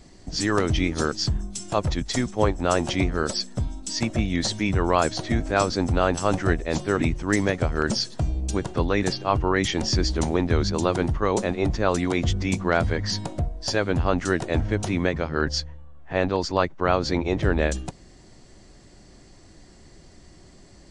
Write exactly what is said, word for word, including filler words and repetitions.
zero gigahertz, up to two point nine gigahertz, C P U speed arrives two thousand nine hundred thirty-three megahertz, with the latest operation system Windows eleven Pro and Intel U H D graphics, seven hundred fifty megahertz, handles like browsing internet,